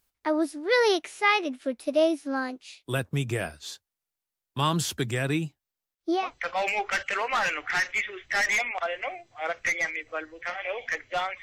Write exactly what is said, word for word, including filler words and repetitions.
I was really excited for today's lunch. Let me guess. Mom's spaghetti? Yeah.